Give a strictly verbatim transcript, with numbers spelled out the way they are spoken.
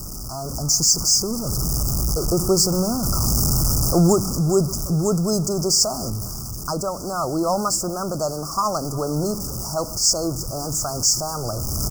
and, and she succeeded. It, it was a miracle. Would, would, would we do the same? I don't know. We all must remember that in Holland, when Miep helped save Anne Frank's family,